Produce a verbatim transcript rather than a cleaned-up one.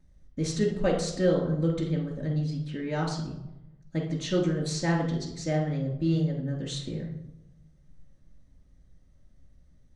They stood quite still and looked at him with uneasy curiosity, like the children of savages examining a being of another sphere.